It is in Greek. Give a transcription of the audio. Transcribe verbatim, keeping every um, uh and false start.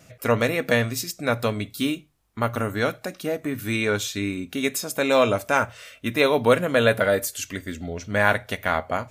Τρομερή επένδυση στην ατομική μακροβιότητα και επιβίωση. Και γιατί σας τα λέω όλα αυτά? Γιατί εγώ μπορεί να μελέταγα έτσι τους πληθυσμούς με αρ και κάπα,